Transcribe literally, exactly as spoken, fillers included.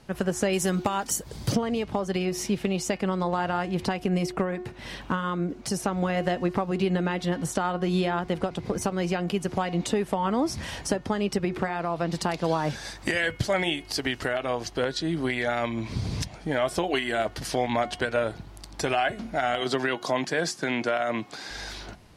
For the season, but plenty of positives. You finished second on the ladder. You've taken this group um, to somewhere that we probably didn't imagine at the start of the year. They've got to put, some of these young kids have played in two finals, so plenty to be proud of and to take away. Yeah, plenty to be proud of, Birchie. We, um, you know, I thought we uh, performed much better today. Uh, it was a real contest, and um,